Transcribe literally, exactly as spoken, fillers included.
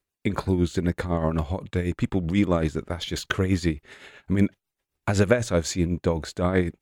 enclosed in a car on a hot day, people realize that that's just crazy. I mean, as a vet, I've seen dogs die